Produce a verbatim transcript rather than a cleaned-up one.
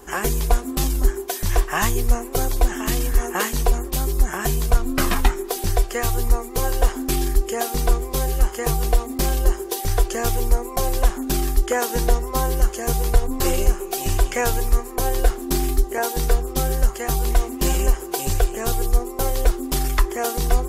Ay mama, ay mama, ay mama, ay mama. Calvin mama la, Calvin mama la, Calvin mama la, Calvin mama la, Calvin mama la, Calvin mama la, Calvin mama la, Calvin mama la, Calvin mama la, Calvin mama la, Calvin mama.